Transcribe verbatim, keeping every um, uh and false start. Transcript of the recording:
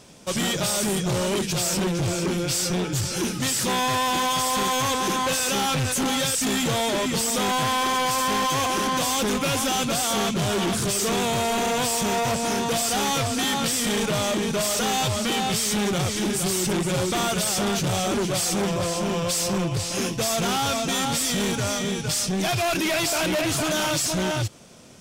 بی علی نوشن میخوام برم توی بیابونا داد بزنم ای خدا دارم میمیرم دارم میمیرم زود ببرم کربلا دارم میمیرم. یه بار دیگه این بنده میخونم